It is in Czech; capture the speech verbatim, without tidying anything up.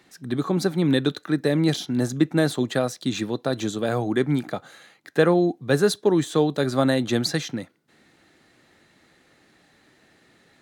kdybychom se v něm nedotkli téměř nezbytné součásti života jazzového hudebníka, kterou bezesporu jsou takzvané jam sessiony.